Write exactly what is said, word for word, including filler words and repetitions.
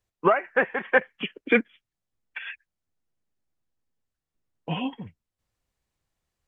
right? It's, oh,